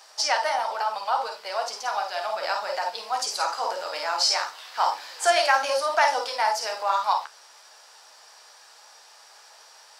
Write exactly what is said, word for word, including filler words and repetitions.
是啊，等下有人问我问题，我真正完全拢袂晓回答，因为我一抓口的都袂晓写，吼。所以工程师拜托紧来找我吼。